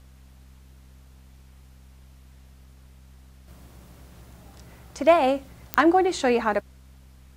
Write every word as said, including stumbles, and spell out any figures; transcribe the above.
Today, I'm going to show you how to